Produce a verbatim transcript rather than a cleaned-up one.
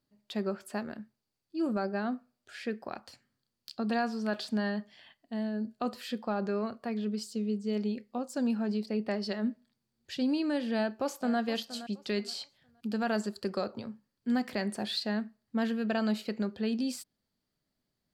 czego chcemy. I uwaga, przykład. Od razu zacznę od przykładu, tak żebyście wiedzieli, o co mi chodzi w tej tezie. Przyjmijmy, że postanawiasz ćwiczyć dwa razy w tygodniu. Nakręcasz się, masz wybraną świetną playlist,